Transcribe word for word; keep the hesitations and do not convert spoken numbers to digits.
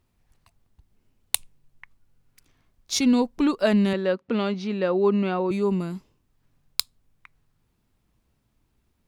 Tsinokplu ene le kplɔ dzi le wo nɔewo yome.